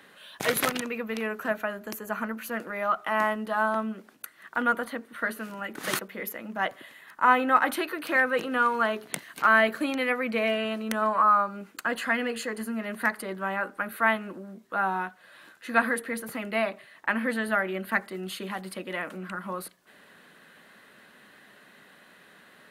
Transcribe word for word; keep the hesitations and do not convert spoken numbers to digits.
I just wanted to make a video to clarify that this is one hundred percent real, and um, I'm not the type of person to like fake a piercing, but uh, you know, I take good care of it. You know, like I clean it every day, and you know, um, I try to make sure it doesn't get infected. My my friend, uh, she got hers pierced the same day, and hers is already infected, and she had to take it out, and her whole